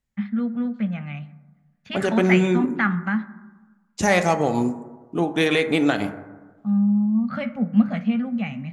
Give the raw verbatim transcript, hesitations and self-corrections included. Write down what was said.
อะลูกลูกเป็นยังไงที่เขามันจะเป็นใส่ส้มตำปะใช่ครับผมลูกเล็กๆนิดหน่อยอ๋อเคยปลูกมะเขือเทศลูกใหญ่ไหม